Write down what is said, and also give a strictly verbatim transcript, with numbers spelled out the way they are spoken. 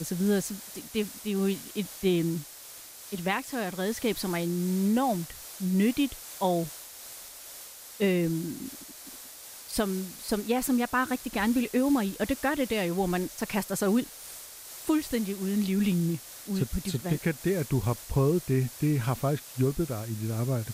og så videre. Så det, det, det er jo et, et, et, et værktøj og et redskab, som er enormt nyttigt, og øhm, som, som, ja, som jeg bare rigtig gerne vil øve mig i. Og det gør det der jo, hvor man så kaster sig ud fuldstændig uden livlinje. Ude så på så det kan det, at du har prøvet det, det har faktisk hjulpet dig i dit arbejde?